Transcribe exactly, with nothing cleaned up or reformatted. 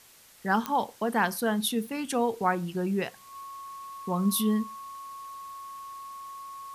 然后我打算去非洲玩一个月。王军。